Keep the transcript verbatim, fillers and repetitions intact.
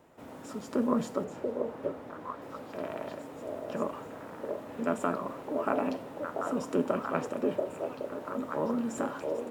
そしてもう一つ、えー、今日皆さんお払いさせていただきましたね。あの大げさ